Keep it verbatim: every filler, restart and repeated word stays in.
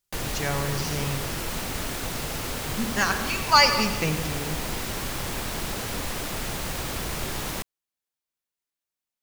Jonesy. Now, you might be thinking,